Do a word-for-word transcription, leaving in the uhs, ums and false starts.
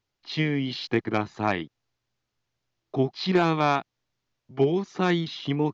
注意してください。こちらは防災種目